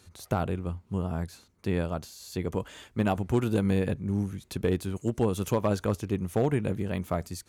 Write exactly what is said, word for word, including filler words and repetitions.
startelver mod Ajax. Det er jeg ret sikker på. Men apropos det der med, at nu er vi tilbage til rugbrød, så tror jeg faktisk også, det er lidt en fordel, at vi rent faktisk